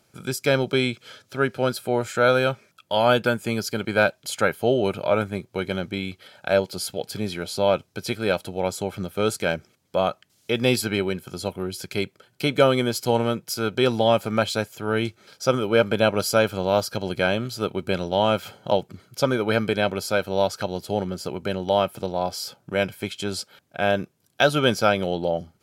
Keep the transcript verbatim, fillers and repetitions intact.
this game will be three points for Australia. I don't think it's going to be that straightforward. I don't think we're going to be able to swat Tunisia aside, particularly after what I saw from the first game. But it needs to be a win for the Socceroos to keep keep going in this tournament, to be alive for Matchday three. Something that we haven't been able to say for the last couple of games, that we've been alive. Oh, something that we haven't been able to say for the last couple of tournaments, that we've been alive for the last round of fixtures. And as we've been saying all along,